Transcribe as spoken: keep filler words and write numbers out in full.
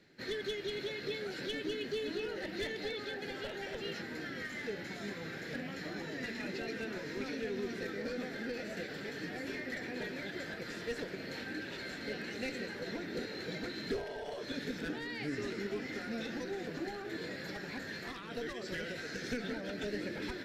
Ah,